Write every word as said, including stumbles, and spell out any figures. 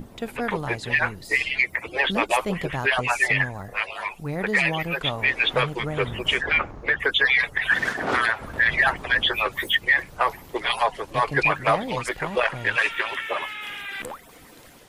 to fertilizer use. Let's think about this some more. Where does water go when it rains? It can take various pathways.